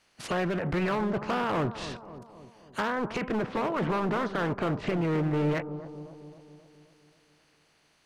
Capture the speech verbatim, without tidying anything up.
Flavouring it beyond the clouds. And keeping the flow as one does and continuing the